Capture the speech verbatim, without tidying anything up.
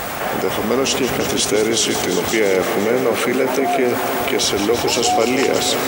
Ενδεχομένως και η καθυστέρηση την οποία έχουμε να οφείλεται και, και σε λόγους ασφαλείας.